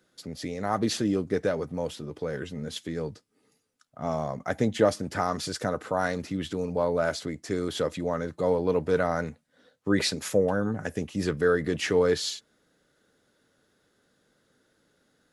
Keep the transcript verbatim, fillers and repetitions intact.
consistency. And obviously you'll get that with most of the players in this field. Um, I think Justin Thomas is kind of primed. He was doing well last week too. So if you want to go a little bit on recent form, I think he's a very good choice.